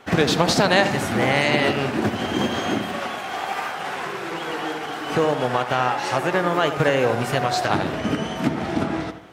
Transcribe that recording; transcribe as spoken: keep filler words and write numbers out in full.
プレーしましたね。ですね。今日もまた外れのないプレーを見せました。はい。